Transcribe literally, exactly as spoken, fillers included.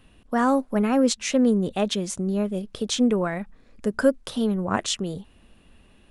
Well, when I was trimming the edges near the kitchen door, the cook came and watched me.